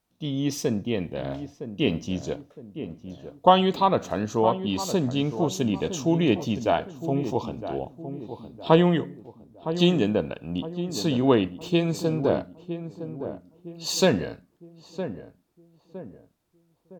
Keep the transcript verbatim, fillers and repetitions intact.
第一圣殿的奠基者。关于他的传说比圣经故事里的粗略记载丰富很多。他拥有惊人的能力，是一位天生的圣人。